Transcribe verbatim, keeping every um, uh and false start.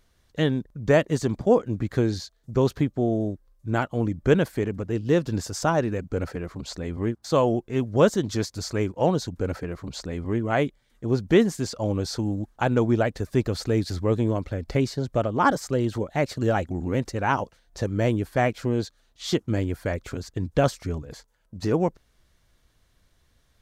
And that is important because those people not only benefited, but they lived in a society that benefited from slavery. So it wasn't just the slave owners who benefited from slavery, right? It was business owners who, I know we like to think of slaves as working on plantations, but a lot of slaves were actually like rented out to manufacturers, ship manufacturers, industrialists. There were